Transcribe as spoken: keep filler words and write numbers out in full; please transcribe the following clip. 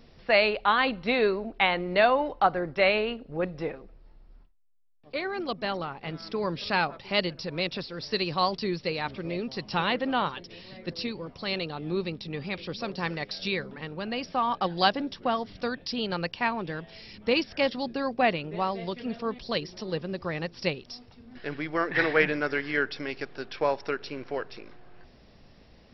Say I do, and no other day would do. Aaron LaBella and Storm Shout headed to Manchester City Hall Tuesday afternoon to tie the knot. The two were planning on moving to New Hampshire sometime next year, and when they saw eleven twelve thirteen on the calendar, they scheduled their wedding while looking for a place to live in the Granite State. And we weren't going to wait another year to make it the twelve thirteen fourteen.